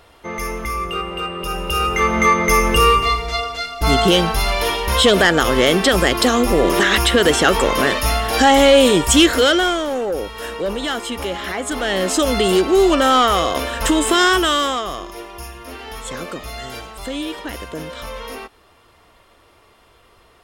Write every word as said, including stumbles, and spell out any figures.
你听，圣诞老人正在招呼拉车的小狗们，嘿，集合喽！我们要去给孩子们送礼物喽，出发喽！小狗们飞快地奔跑。